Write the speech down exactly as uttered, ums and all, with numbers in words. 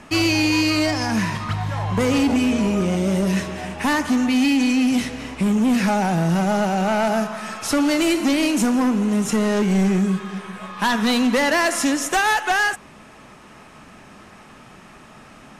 Yeah, baby, yeah, I can be in your heart. So many things I want to tell you. I think that I should start by